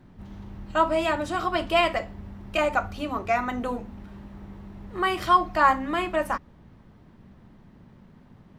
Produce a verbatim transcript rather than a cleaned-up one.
เราพยายามจะช่วยเข้าไปแก้แต่แกกับทีมของแกมันดูไม่เข้ากันไม่ประจักษ์